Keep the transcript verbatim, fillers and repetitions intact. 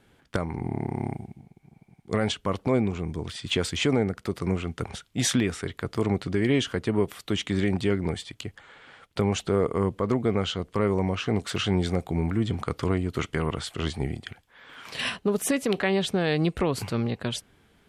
там раньше портной нужен был, сейчас еще, наверное, кто-то нужен, там, и слесарь, которому ты доверяешь хотя бы с точки зрения диагностики. Потому что подруга наша отправила машину к совершенно незнакомым людям, которые ее тоже первый раз в жизни видели. Ну вот с этим, конечно, непросто, мне кажется.